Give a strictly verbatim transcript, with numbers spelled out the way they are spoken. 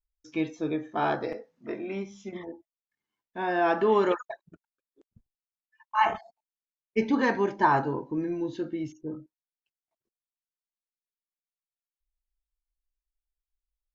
scherzo che fate, bellissimo. Eh, adoro. Ah, e tu che hai portato come muso pisto?